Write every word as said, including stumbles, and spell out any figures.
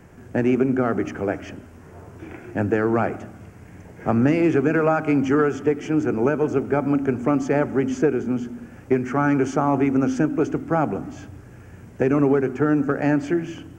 and even garbage collection. And they're right. A maze of interlocking jurisdictions and levels of government confronts average citizens in trying to solve even the simplest of problems. They don't know where to turn for answers.